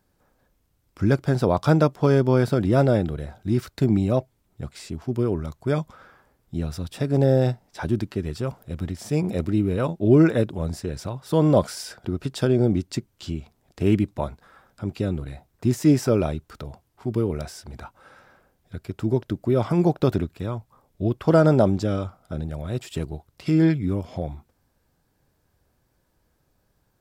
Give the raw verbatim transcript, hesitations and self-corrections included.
블랙팬서 와칸다 포에버에서 리아나의 노래 리프트 미 업 역시 후보에 올랐고요. 이어서 최근에 자주 듣게 되죠. Everything, Everywhere, All at Once에서 소넉스 그리고 피처링은 미츠키, 데이빗 번 함께한 노래 This is a Life도 후보에 올랐습니다. 이렇게 두 곡 듣고요. 한 곡 더 들을게요. 오토라는 남자라는 영화의 주제곡 Till You're Home.